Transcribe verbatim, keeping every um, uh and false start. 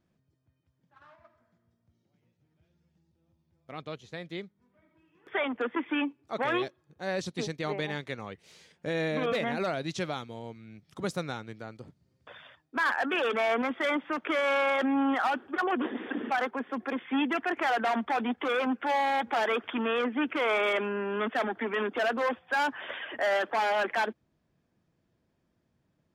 Pronto, ci senti? Sento, sì, sì. Ok, Voi? adesso ti sì, sentiamo bene. bene anche noi. Eh, bene. bene, allora dicevamo, come sta andando intanto? Ma bene, nel senso che mh, abbiamo dovuto fare questo presidio perché era da un po' di tempo, parecchi mesi, che mh, non siamo più venuti alla doccia, eh, qua al car-